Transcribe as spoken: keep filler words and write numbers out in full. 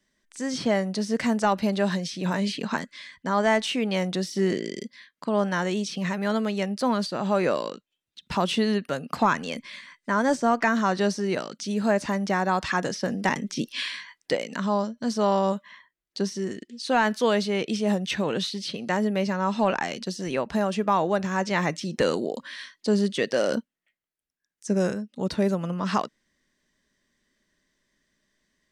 之前就是看照片就很喜欢喜欢，然后在去年就是 Corona 的疫情还没有那么严重的时候，有跑去日本跨年，然后那时候刚好就是有机会参加到他的圣诞季，对，然后那时候就是虽然做一些一些很糗的事情，但是没想到后来就是有朋友去帮我问他，他竟然还记得我，就是觉得这个我推怎么那么好。